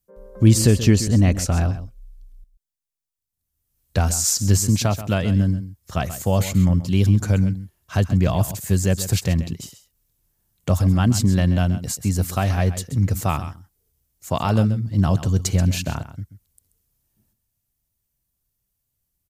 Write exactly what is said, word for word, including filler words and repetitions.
Researchers in Exile. Dass WissenschaftlerInnen frei forschen und lehren können, halten wir oft für selbstverständlich. Doch in manchen Ländern ist diese Freiheit in Gefahr, vor allem in autoritären Staaten.